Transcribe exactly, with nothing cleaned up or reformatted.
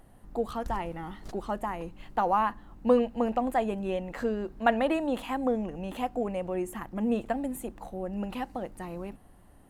กูเข้าใจนะกูเข้าใจแต่ว่ามึงมึงต้องใจเย็นๆคือมันไม่ได้มีแค่มึงหรือมีแค่กูในบริษัทมันมีตั้งเป็นสิบคนมึงแค่เปิดใจไว้